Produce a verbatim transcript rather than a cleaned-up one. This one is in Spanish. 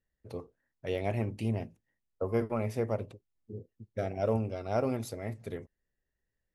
allá en Argentina. Creo que con ese partido ganaron, ganaron el semestre.